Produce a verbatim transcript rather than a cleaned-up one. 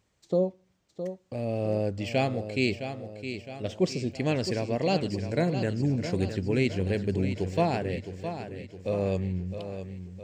Uh, diciamo, che, diciamo che la scorsa settimana si era parlato di un grande annuncio che Triple H avrebbe dovuto fare um, um,